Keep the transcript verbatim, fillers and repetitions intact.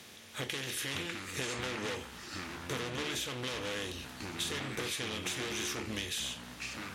Aquell fill era molt bo, però no li semblava a ell, sempre silenciós i submís.